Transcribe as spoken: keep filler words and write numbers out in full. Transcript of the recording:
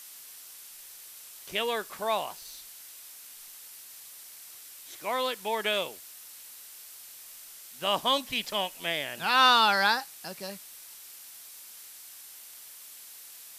Killer Cross, Scarlet Bordeaux, the Honky Tonk Man. All right, okay.